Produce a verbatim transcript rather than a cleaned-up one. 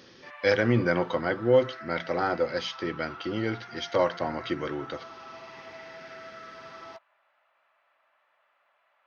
Erre minden oka megvolt, mert a láda estében kinyílt, és tartalma kiborult a